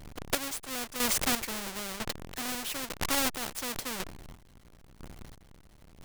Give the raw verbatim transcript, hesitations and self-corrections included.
It is the loveliest country in the world, and I'm sure that Harry thought so too.